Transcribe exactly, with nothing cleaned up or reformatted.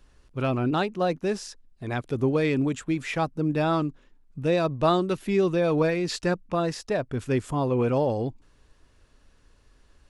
But on a night like this, and after the way in which we've shot them down, they are bound to feel their way step by step if they follow at all."